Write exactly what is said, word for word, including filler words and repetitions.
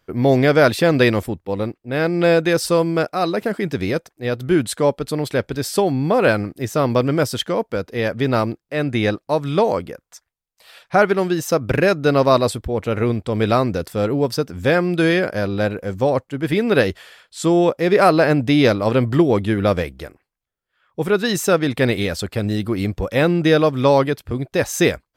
Många välkända inom fotbollen, men det som alla kanske inte vet är att budskapet som de släpper till sommaren i samband med mästerskapet är vid namn En del av laget. Här vill de visa bredden av alla supportrar runt om i landet, för oavsett vem du är eller vart du befinner dig så är vi alla en del av den blågula väggen. Och för att visa vilka ni är så kan ni gå in på en del av laget punkt se